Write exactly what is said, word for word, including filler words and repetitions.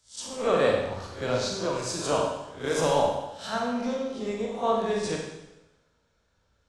청결에 더 각별한 신경을 쓰죠. 그래서 항균 기능이 포함된 제품